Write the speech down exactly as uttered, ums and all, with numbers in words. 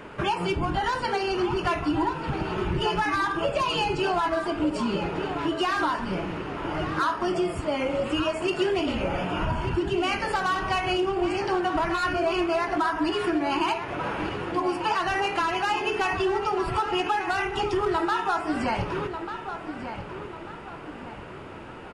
Press रिपोर्टरों से मैं ये विनती करती हूँ कि एक बार आप भी जाइए एनजीओ वालों से पूछिए कि क्या बात है, आप कोई चीज सीरियसली क्यों नहीं ले रहे हैं। क्योंकि मैं तो सवाल कर रही हूँ, मुझे तो उन लोग भरमा दे रहे हैं, मेरा तो बात नहीं सुन रहे हैं। तो उस पर अगर मैं कार्यवाही भी करती हूँ तो उसको पेपर वर्क के थ्रू लंबा प्रोसेस जाएगा।